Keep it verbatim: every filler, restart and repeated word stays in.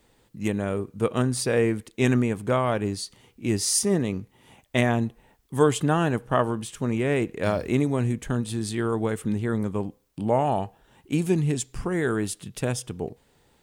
You know, the unsaved enemy of God is is sinning. And verse nine of Proverbs twenty-eight, uh, anyone who turns his ear away from the hearing of the law, even his prayer is detestable.